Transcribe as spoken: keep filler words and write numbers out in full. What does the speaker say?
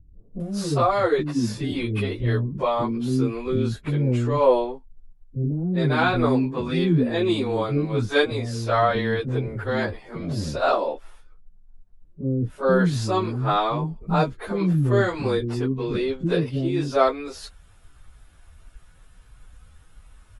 Sorry to see you get your bumps and lose control. And I don't believe anyone was any sorrier than Grant himself. For somehow, I've come firmly to believe that he's on the